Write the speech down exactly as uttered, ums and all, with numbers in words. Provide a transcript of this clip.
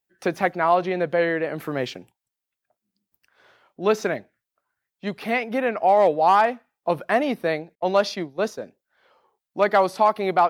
to technology and the barrier to information. Listening. You can't get an R O I of anything unless you listen. Like I was talking about